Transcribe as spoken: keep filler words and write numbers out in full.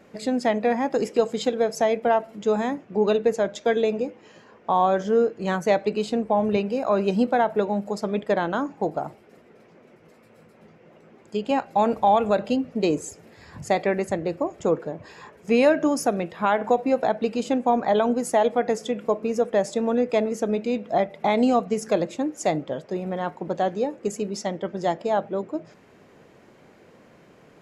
Collection centre है तो इसकी ऑफिशियल वेबसाइट पर आप जो है गूगल पे सर्च कर लेंगे और यहाँ से एप्लीकेशन फॉर्म लेंगे और यहीं पर आप लोगों को सबमिट कराना होगा, ठीक है, on all working days, Saturday Sunday को छोड़कर। Where to submit hard copy of application form along with self attested copies of testimonial can be submitted at any of this collection centre. तो ये मैंने आपको बता दिया, किसी भी सेंटर पर जाके आप लोग